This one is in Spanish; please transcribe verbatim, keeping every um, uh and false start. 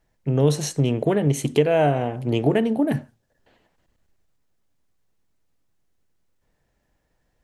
No usas ninguna, ni siquiera ninguna, ninguna.